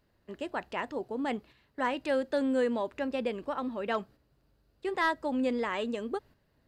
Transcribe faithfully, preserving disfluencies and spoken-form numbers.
kế hoạch trả thù của mình, loại trừ từng người một trong gia đình của ông hội đồng. Chúng ta cùng nhìn lại những bức